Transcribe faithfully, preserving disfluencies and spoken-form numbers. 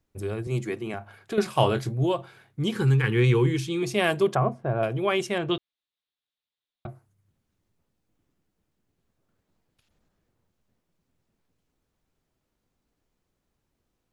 择进行决定啊，这个是好的。只不过你可能感觉犹豫，是因为现在都涨起来了，你万一现在都